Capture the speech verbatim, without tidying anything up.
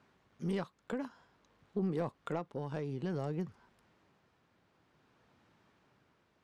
Mjakla og mjakla på hele dagen.